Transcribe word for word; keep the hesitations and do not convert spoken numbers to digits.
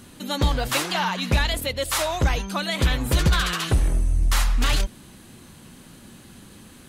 Them on the finger, you gotta say the soul right, call it hands in my